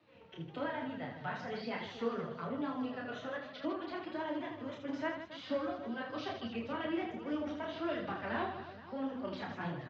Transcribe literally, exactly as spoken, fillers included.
Que toda la vida vas a desear solo a una única persona, es como pensar que toda la vida puedes pensar solo una cosa y que toda la vida te puede gustar solo el bacalao con, con chafaina.